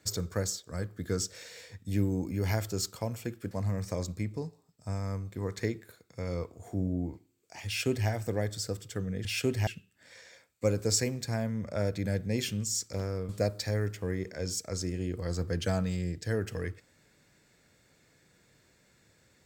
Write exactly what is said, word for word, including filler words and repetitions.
Western press, right? Because you you have this conflict with one hundred thousand people, um, give or take, uh, who should have the right to self-determination, should have, but at the same time, uh, the United Nations, uh, that territory as Azeri or Azerbaijani territory.